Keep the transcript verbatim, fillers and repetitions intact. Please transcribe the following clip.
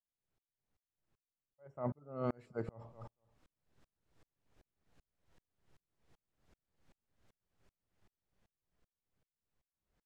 Ouais, c'est un peu dans je suis d'accord.